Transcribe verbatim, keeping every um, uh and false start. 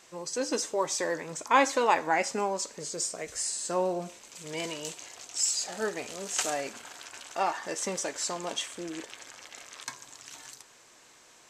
This is four servings. I always feel like rice noodles is just like so many servings. Like, ah, it seems like so much food.